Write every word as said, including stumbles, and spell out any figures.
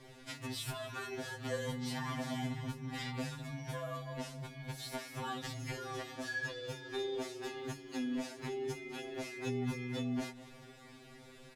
It's from another time. It's the particle.